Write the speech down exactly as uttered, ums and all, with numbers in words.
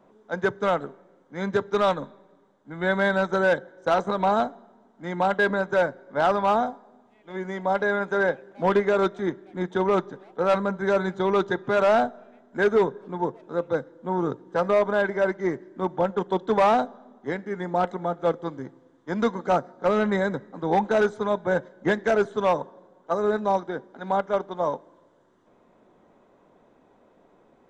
అని చెప్తున్నాడు. నేను చెప్తున్నాను, నువ్వేమైనా సరే శాస్త్రమా, నీ మాట ఏమైనా సరే వేదమా, నువ్వు నీ మాట ఏమైనా సరే మోడీ గారు వచ్చి నీ చెవులో ప్రధానమంత్రి గారు నీ చెవులో చెప్పారా? లేదు. నువ్వు నువ్వు చంద్రబాబు నాయుడు గారికి నువ్వు బంటు తొత్తువా ఏంటి నీ మాటలు మాట్లాడుతుంది? ఎందుకు కథలని అంత ఓంకారిస్తున్నావు, గెంకారిస్తున్నావు, కథలని నాకు అని మాట్లాడుతున్నావు?